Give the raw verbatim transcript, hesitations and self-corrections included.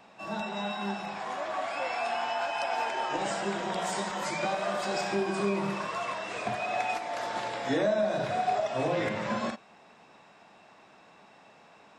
Yeah, how are you?